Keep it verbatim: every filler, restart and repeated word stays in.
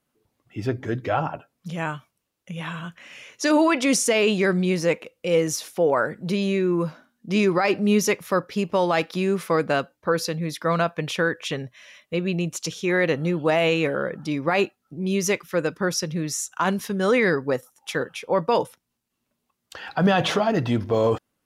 he's a good God. Yeah. Yeah. So who would you say your music is for? Do you, do you write music for people like you, for the person who's grown up in church and maybe needs to hear it a new way? Or do you write music for the person who's unfamiliar with church, or both? I mean, I try to do both.